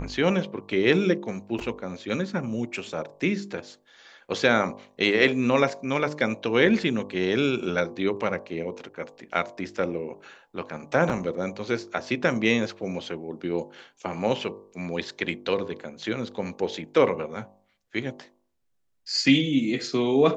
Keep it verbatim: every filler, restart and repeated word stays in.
canciones, porque él le compuso canciones a muchos artistas. O sea, eh, él no las, no las cantó él, sino que él las dio para que otro arti- artista lo, lo cantaran, ¿verdad? Entonces, así también es como se volvió famoso como escritor de canciones, compositor, ¿verdad? Fíjate. Sí, eso